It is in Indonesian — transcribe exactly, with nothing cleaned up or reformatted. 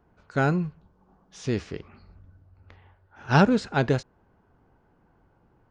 kan saving. Harus ada